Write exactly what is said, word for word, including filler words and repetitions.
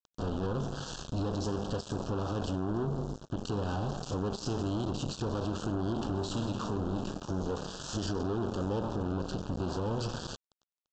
D'ailleurs, il y a des adaptations pour la radio, le théâtre, la web-série, les fictions radiophoniques, mais aussi des chroniques pour des journaux, notamment pour le Matricule des Anges.